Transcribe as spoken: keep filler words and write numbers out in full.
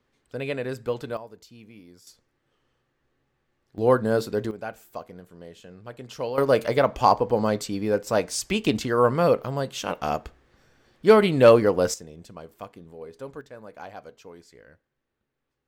Then again, it is built into all the T Vs. Lord knows what they're doing with that fucking information. My controller, like, I got a pop-up on my T V that's like, speaking to your remote. I'm like, shut up. You already know you're listening to my fucking voice. Don't pretend like I have a choice here.